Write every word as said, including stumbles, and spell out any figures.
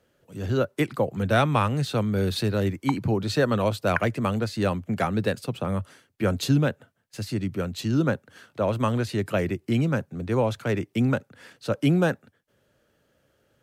Jeg hedder Elgård, men der er mange, som øh, sætter et E på. Det ser man også. Der er rigtig mange, der siger om den gamle Danstrup-sanger Bjørn Tidemand. Så siger de Bjørn Tidemand. Der er også mange, der siger Grete Ingemann, men det var også Grete Ingemann. Så Ingemann,